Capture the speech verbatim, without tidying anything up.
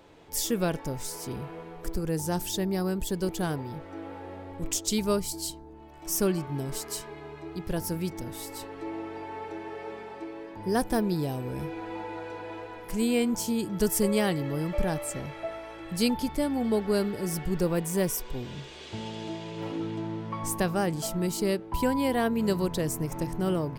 Trzy wartości, które zawsze miałem przed oczami: uczciwość, solidność i pracowitość. Lata mijały. Klienci doceniali moją pracę. Dzięki temu mogłem zbudować zespół. Stawaliśmy się pionierami nowoczesnych technologii.